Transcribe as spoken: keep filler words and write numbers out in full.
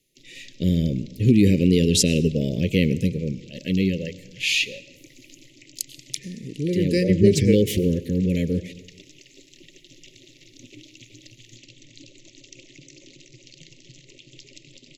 Um, who do you have on the other side of the ball? I can't even think of them. I, I know you're like, oh, shit. Little yeah, Danny Woodhead. Will Fork or whatever.